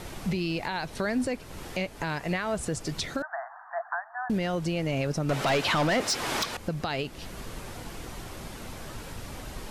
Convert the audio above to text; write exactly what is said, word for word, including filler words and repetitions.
The uh, forensic uh, analysis determined that unknown male D N A was on the bike helmet, the bike,